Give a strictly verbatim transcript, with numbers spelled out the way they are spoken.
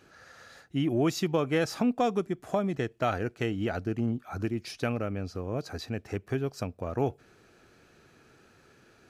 이 오십억의 성과급이 포함이 됐다. 이렇게 이 아들이, 아들이 주장을 하면서 자신의 대표적 성과로